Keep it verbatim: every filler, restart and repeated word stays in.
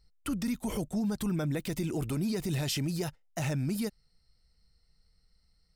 تدرك حكومة المملكة الأردنية الهاشمية أهمية